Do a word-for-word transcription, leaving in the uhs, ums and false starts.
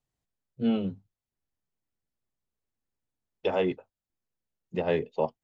امم. دي حقيقة. دي حقيقة صح.